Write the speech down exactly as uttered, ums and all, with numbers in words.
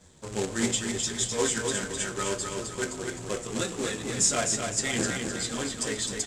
will reach its exposure temperature relatively quickly, but the liquid inside the container is going to take some